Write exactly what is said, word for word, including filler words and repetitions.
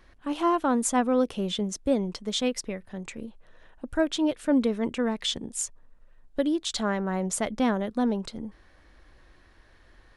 I have on several occasions been to the Shakespeare country, approaching it from different directions, but each time I am set down at Leamington.